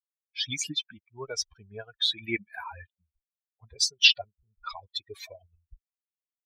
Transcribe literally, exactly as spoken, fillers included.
Schließlich blieb nur das primäre Xylem erhalten, und es entstanden krautige Formen.